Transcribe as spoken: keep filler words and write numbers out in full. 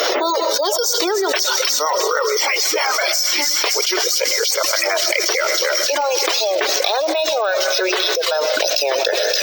Well, what's a stereotype? Oh, really? Hey, damn it. Would you consider yourself an anime character? You know, it depends. Anime or three D development character.